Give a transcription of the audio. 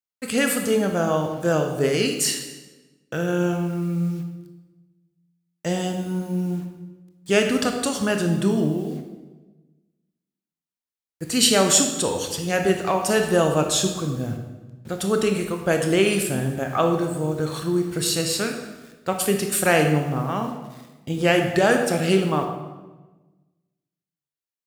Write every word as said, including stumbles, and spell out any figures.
ik heel veel dingen wel, wel weet. Um, en jij doet dat toch met een doel. Het is jouw zoektocht. En jij bent altijd wel wat zoekende. Dat hoort denk ik ook bij het leven en bij ouder worden, groeiprocessen. Dat vind ik vrij normaal. En jij duikt daar helemaal